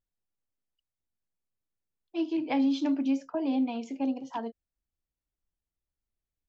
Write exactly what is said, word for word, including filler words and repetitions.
E que a gente não podia escolher, né? Isso que era engraçado.